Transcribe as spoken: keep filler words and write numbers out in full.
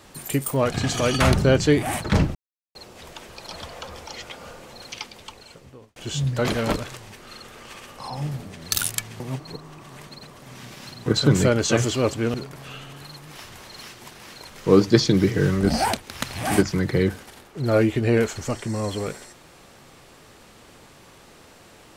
Keep quiet because it's like nine thirty. Just don't go out there. Oh. We'll turn the furnace off as well, to be honest. Well, this shouldn't be hearing this. It's in the cave. No, you can hear it from fucking miles away.